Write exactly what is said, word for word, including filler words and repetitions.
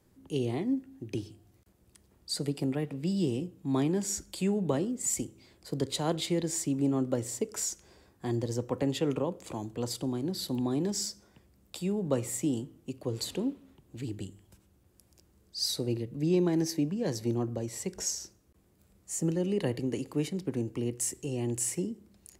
A and D. So we can write V A minus Q by C. So the charge here is C V naught by six, and there is a potential drop from plus to minus. So minus Q by C equals to V B. So we get V A minus V B as V naught by six. Similarly, writing the equations between plates A and C.